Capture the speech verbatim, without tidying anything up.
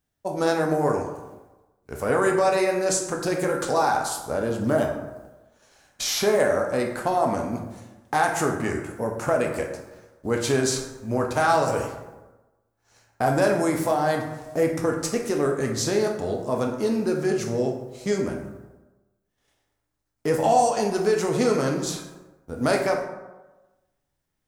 All men are mortal. If everybody in this particular class, that is men, share a common attribute or predicate, which is mortality, and then we find a particular example of an individual human. If all individual humans that make up